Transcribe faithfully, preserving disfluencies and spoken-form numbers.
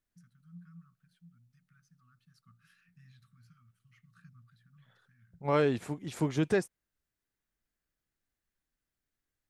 Ça te donne quand même l'impression de te déplacer dans la pièce, quoi. Et j'ai trouvé ça euh, franchement très impressionnant et très, Ouais, il faut, il faut que je teste.